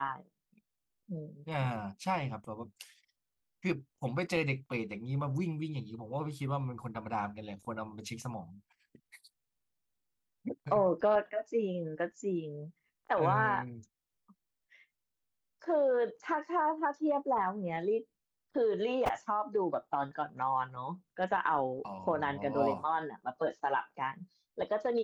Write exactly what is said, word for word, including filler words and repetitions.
ได้อืมอ่าใช่ครับแบบว่าคือผมไปเจอเด็กเปรตอย่างนี้มาวิ่งวิ่งอย่างนี้ผมก็ไม่คิดว่ามันเป็นคนธรรมดาเหมือนกันเลยคนเอามาไปเช็คสมองโอ้ก็ก็จริงก็จริงแต่เว่าออคือถ้าถ้าถ้าเทียบแล้วเนี้ยลี่คือลี่อะชอบดูแบบตอนก่อนนอนเนาะก็จะเอาอ๋อโคนันกับโดเรมอนอะมาเปิดสลับกันแล้วก็จะมี